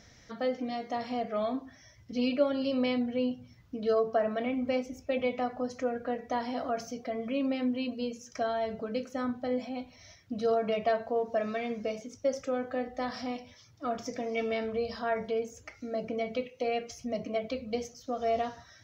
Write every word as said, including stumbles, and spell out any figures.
Examples में आता है रोम, रीड ओनली मेमोरी जो परमानेंट बेसिस पे डेटा को स्टोर करता है, और सेकेंडरी मेमोरी भी इसका एक गुड एग्जांपल है जो डेटा को परमानेंट बेसिस पे स्टोर करता है। और secondary memory hard disk, magnetic tapes, magnetic discus वगैरह